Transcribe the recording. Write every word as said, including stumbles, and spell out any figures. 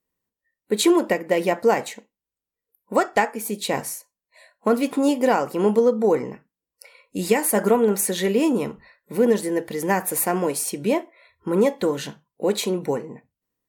Почему тогда я плачу? Вот так и сейчас. Он ведь не играл, ему было больно. И я с огромным сожалением вынуждена признаться самой себе, мне тоже очень больно.